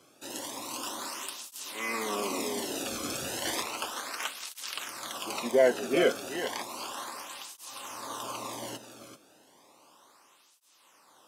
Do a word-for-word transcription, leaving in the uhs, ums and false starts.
You guys are here. here.